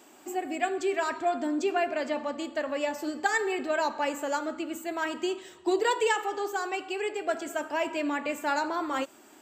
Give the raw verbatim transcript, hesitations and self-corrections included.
Sir Viramji Rathod, Dhanjibhai Prajapati, તરવૈયા સુલતાન મીર દ્વારા અપાઈ સલામતી વિશે માહિતી. કુદરતી આફતો સામે કેવી રીતે બચી શકાય તે માટે શાળામાં માહિતી